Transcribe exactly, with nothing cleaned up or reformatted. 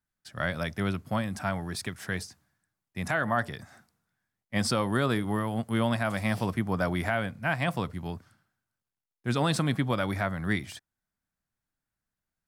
right? Like there was a point in time where we skip traced the entire market. And so really we're, we only have a handful of people that we haven't, not a handful of people, there's only so many people that we haven't reached.